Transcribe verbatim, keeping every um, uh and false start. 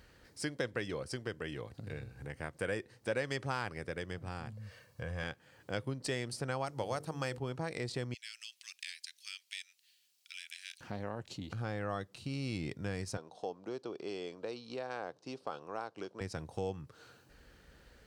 ซึ่งเป็นประโยชน์ซึ่งเป็นประโยชน์เออนะครับจะได้จะได้ไม่พลาดไงจะได้ไม่พลาดนะฮะคุณเจมส์ธนวัฒน์บอกว่าทำไมภูมิภาคเอเชียมีแนวโน้มปลดแอกจากความเป็นอะไรนะฮะ hierarchy hierarchy ในสังคมด้วยตัวเองได้ยากที่ฝังรากลึกในสังคม